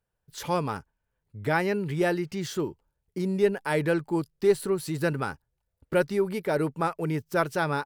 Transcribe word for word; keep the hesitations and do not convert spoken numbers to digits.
छमा गायन reality so Indian आइडलको तेस्रो सिजनमा प्रतियोगीका रूपमा उनी चर्चामा